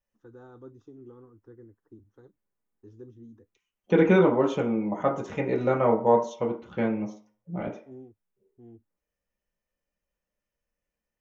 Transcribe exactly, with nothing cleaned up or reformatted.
فده بادي شيمينج لو انا قلت لك انك تخين، فاهم؟ بس ده مش بايدك. كده كده ما بقولش ان حد تخين الا انا وبعض اصحابي التخان مثلا، عادي. مم. مم.